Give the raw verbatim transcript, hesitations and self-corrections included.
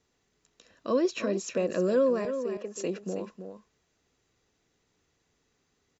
Always try to spend a little less so you can save more.